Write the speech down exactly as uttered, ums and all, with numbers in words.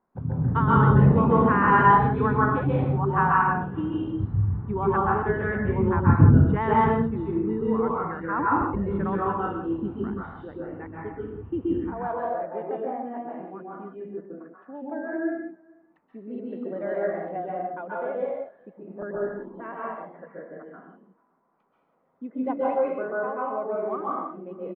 Um, you will have, your kit will have heat, you will have glitter, you will have some gem to glue onto your house, and you should also have a heat brush, like next to the heat. However, if it's something that you want to use with actual birds, you leave the glitter and gem out of it, because birds eat that and hurt their tongue. You can decorate your bird house however you want. You can make it